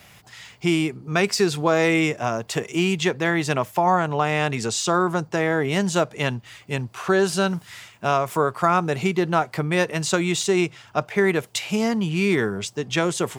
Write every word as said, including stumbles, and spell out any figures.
He makes his way uh, to Egypt. There he's in a foreign land. He's a servant there. He ends up in, in prison uh, for a crime that he did not commit. And so you see a period of ten years that Joseph